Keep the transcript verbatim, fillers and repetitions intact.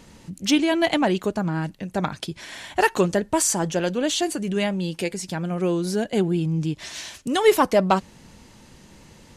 Gillian è Mariko Tama- Tamaki. Racconta il passaggio all'adolescenza di due amiche che si chiamano Rose e Wendy. Non vi fate abbattere